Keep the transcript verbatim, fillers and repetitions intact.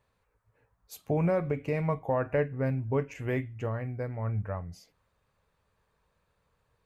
Spooner became a quartet when Butch Vig joined them on drums.